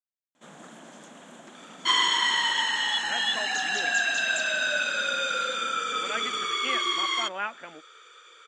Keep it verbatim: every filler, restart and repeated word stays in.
That's called the miss. So when I get to the end, my final outcome will